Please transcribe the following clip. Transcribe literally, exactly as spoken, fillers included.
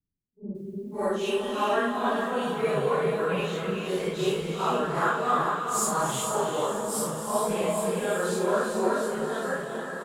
For J Power monthly real information, visit j power dot com slash awards. All the answers, numbers, source, source, and number.